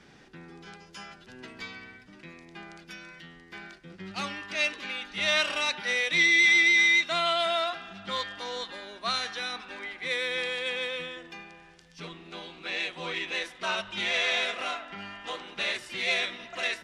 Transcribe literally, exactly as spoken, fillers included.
Aunque en mi tierra querida no todo vaya muy bien, yo no me voy de esta tierra donde siempre